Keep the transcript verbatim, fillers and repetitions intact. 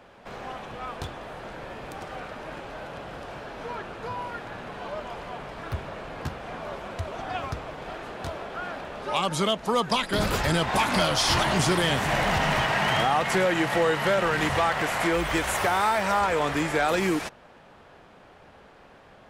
Lobs it up for Ibaka, and Ibaka slams it in. I'll tell you, for a veteran, Ibaka still gets sky high on these alley-oops.